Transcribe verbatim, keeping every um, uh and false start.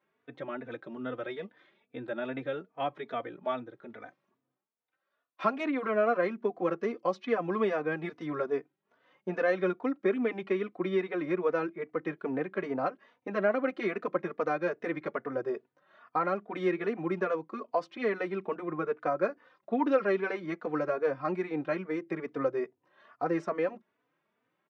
லட்சம் ஆண்டுகளுக்கு முன்னர் வரையில் இந்த நலடிகள் ஆப்பிரிக்காவில் வாழ்ந்திருக்கின்றன. ஹங்கேரியுடனான ரயில் போக்குவரத்தை ஆஸ்திரியா முழுமையாக நிறுத்தியுள்ளது. இந்த ரயில்களுக்குள் பெரும் எண்ணிக்கையில் குடியேறிகள் ஏறுவதால் ஏற்பட்டிருக்கும் நெருக்கடியினால் இந்த நடவடிக்கை எடுக்கப்பட்டிருப்பதாக தெரிவிக்கப்பட்டுள்ளது. ஆனால் குடியேறிகளை முடிந்த அளவுக்கு ஆஸ்திரியா எல்லையில் கொண்டு விடுவதற்காக கூடுதல் ரயில்களை இயக்க உள்ளதாக ஹங்கேரியின் ரயில்வே தெரிவித்துள்ளது. அதே சமயம்